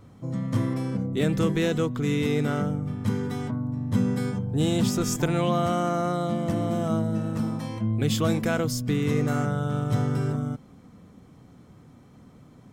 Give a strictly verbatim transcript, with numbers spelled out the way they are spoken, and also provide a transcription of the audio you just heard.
jen tobě do klína, níž se strnulá myšlenka rozpíná.